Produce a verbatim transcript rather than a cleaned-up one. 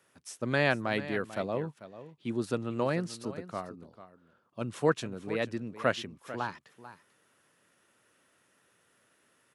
That's the man, my dear fellow. He was an annoyance to the cardinal. Unfortunately, I didn't crush him flat.